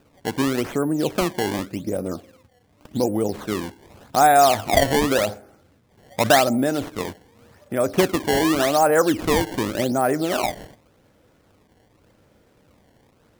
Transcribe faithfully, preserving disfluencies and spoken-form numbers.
At the end of the sermon, you'll think they went together, but we'll see. I, uh, I heard a, about a minister. You know, typically, you know, not every church, and, and not even all.